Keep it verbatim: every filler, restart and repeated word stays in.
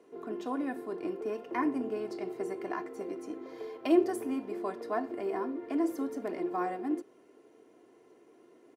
Control your food intake and engage in physical activity. Aim to sleep before twelve A M in a suitable environment.